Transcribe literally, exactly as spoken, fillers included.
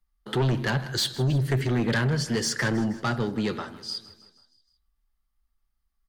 En l'actualitat es puguin fer filigranes llescant un pa del dia abans.